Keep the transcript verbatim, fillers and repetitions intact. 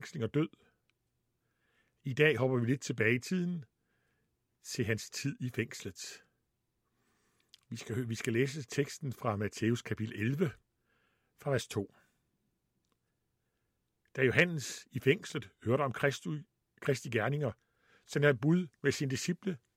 og død. I dag hopper vi lidt tilbage i tiden til hans tid i fængslet. Vi skal, vi skal læse teksten fra Matthæus kapitel elleve, fra vers to. Da Johannes i fængslet hørte om Kristi, Kristi gerninger, sendte han bud med sine disciple